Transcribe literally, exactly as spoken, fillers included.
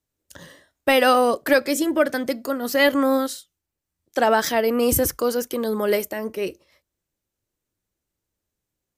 Pero creo que es importante conocernos, trabajar en esas cosas que nos molestan, que